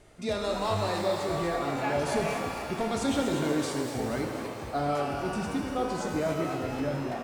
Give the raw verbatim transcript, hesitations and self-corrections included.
Diana Mama is also here, and uh, so the conversation is very simple, right? Um, it is difficult to see the average Nigerian